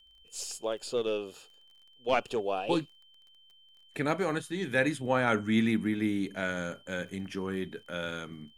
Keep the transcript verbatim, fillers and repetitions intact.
it's like sort of wiped away. Well, can I be honest with you? That is why I really, really uh, uh, enjoyed um,